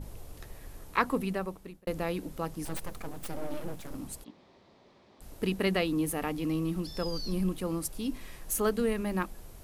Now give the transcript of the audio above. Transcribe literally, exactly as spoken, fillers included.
Ako výdavok pri predaji uplatní zostatkovú cenu nehnuteľnosti? Pri predaji nezaradenej nehnuteľnosti sledujeme na